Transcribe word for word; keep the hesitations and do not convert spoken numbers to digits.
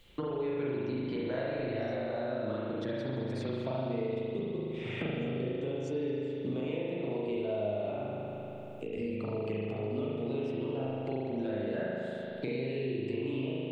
No voy a permitir que nadie le haga nada a Michael Jackson porque soy fan de él. Entonces, imagínate como que la, eh, como que el, no el poder, sino la popularidad que él tenía